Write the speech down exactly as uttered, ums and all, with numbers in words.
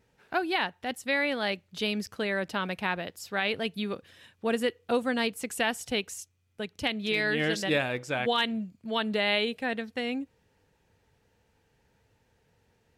Oh, yeah. That's very like James Clear Atomic Habits, right? Like you, what is it? Overnight success takes like ten years. ten years and then yeah, exactly. One, one day kind of thing.